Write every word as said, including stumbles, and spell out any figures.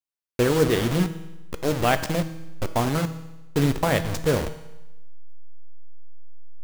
There were the Indian, the old blacksmith, the farmer, sitting quiet and still.